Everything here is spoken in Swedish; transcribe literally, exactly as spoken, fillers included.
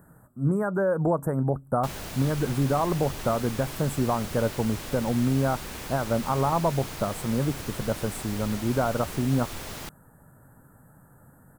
Med Boateng borta, med Vidal borta, det defensiva ankaret på mitten, och med även Alaba borta som är viktig för defensiven, och det är där Rafinha